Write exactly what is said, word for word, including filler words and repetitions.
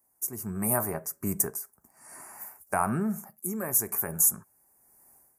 Mehrwert bietet. Dann E-Mail-Sequenzen.